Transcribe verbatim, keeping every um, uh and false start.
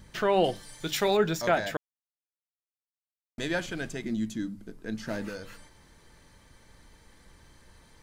Troll. The troller just okay. got trolled. Maybe I shouldn't have taken YouTube and tried to...